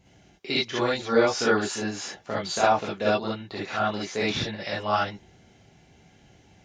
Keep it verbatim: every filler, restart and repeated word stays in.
It joins rail services from south of Dublin to Connolly Station and Line.